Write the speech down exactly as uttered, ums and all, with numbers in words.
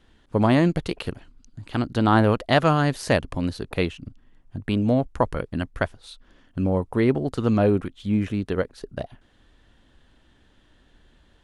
For my own particular, I cannot deny that whatever I have said upon this occasion had been more proper in a preface, and more agreeable to the mode which usually directs it there.